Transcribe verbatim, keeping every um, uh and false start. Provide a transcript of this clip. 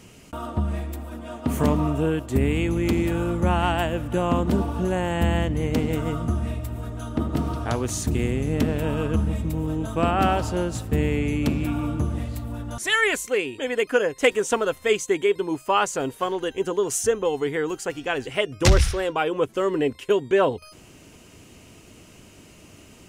From the day we arrived on the planet, I was scared of Mufasa's face. Seriously! Maybe they could have taken some of the face they gave to Mufasa and funneled it into little Simba over here. Looks like he got his head door slammed by Uma Thurman and Kill Bill.